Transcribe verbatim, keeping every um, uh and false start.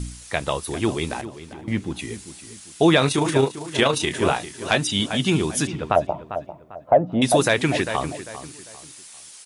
感到左右为难，犹豫不决。欧阳修说：“只要写出来，韩琦一定有自己的办法。”韩琦坐在政事堂。